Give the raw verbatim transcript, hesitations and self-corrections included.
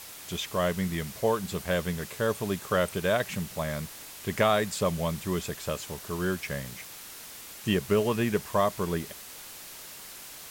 describing the importance of having a carefully crafted action plan to guide someone through a successful career change. The ability to properly